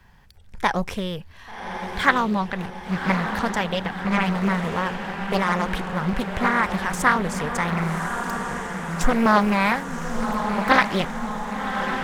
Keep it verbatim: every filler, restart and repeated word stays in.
แต่โอเคถ้าเรามองกันมันเข้าใจได้แบบง่ายมากๆเลยว่าเวลาเราผิดหวังผิดพลาดนะคะเศร้าหรือเสียใจมันชวนมองนะมันก็ละเอียด